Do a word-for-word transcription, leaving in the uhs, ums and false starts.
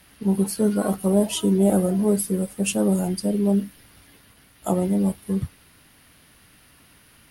Mu gusoza akaba yashimiye abantu bose bafasha abahanzi harimo abanyamakuru